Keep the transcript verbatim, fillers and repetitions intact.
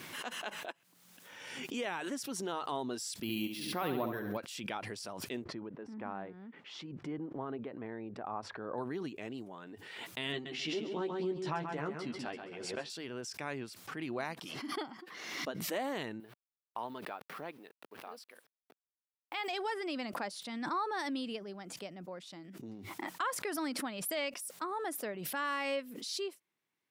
Yeah, this was not Alma's speed. She's probably wondering what she got herself into with this mm-hmm. guy. She didn't want to get married to Oscar, or really anyone. And she, she didn't like being tied, tied down, down too tightly, tightly, especially to this guy who's pretty wacky. But then, Alma got pregnant with Oscar. And it wasn't even a question. Alma immediately went to get an abortion. Mm. Oscar's only twenty-six. Alma's thirty-five. She